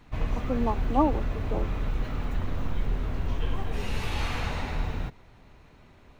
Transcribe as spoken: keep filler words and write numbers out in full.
I do not know what to say.